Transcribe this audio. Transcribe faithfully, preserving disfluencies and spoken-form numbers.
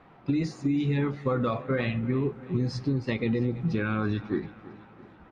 Please see here for Doctor Andrew Winston's academic genealogy tree.